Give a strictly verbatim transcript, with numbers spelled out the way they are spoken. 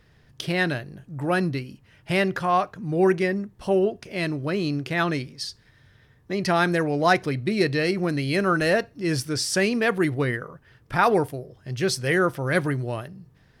Cannon, Grundy, Hancock, Morgan, Polk, and Wayne counties. Meantime, there will likely be a day when the internet is the same everywhere, powerful and just there for everyone.